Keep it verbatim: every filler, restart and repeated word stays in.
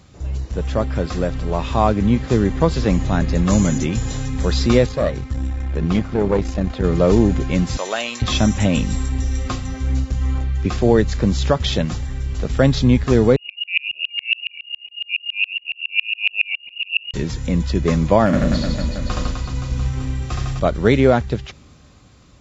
The truck has left La Hague Nuclear Reprocessing Plant in Normandy for C S A, the Nuclear Waste Center La Hougue in Solane-Champagne. Before its construction, the French nuclear waste is into the environment. But radioactive